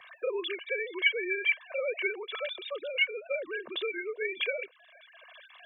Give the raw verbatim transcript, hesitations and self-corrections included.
اما بهترین گوشه روش توجه متخصصان در حد تقویت گذاری رو به این طرف